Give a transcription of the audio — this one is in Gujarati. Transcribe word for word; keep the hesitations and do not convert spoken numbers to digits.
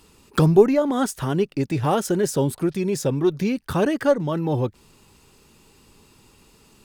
કંબોડિયામાં સ્થાનિક ઇતિહાસ અને સંસ્કૃતિની સમૃદ્ધિ ખરેખર મનમોહક